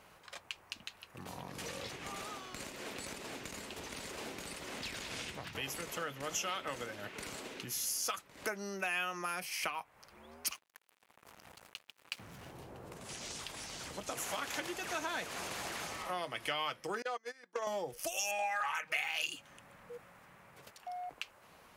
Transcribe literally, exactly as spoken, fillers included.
Come on, bro. Come on, basement turrets, one shot over there. He's sucking down my shot. What the fuck? How'd you get that high? Oh my god. Three on me, bro. Four on me.